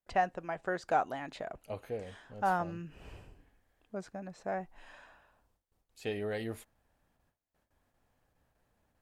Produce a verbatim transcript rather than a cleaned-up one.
tenth of my first Gotland show. Okay. That's um, fun. What was I going to say? So you're right. You're